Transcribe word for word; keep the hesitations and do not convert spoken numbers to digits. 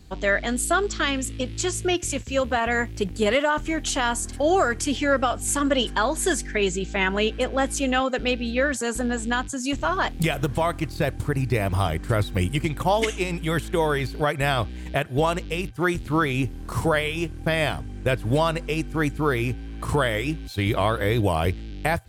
there. And sometimes it just makes you feel better to get it off your chest, or to hear about somebody else's crazy family. It lets you know that maybe yours isn't as nuts as you thought. Yeah, the bar gets set pretty damn high, trust me. You can call in your stories right now at one eight three three C R A Y F A M. That's one eight three three C R A Y, C R A Y, F